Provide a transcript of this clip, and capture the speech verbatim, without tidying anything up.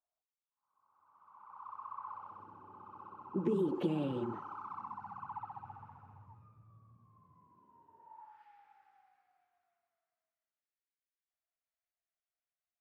Be game.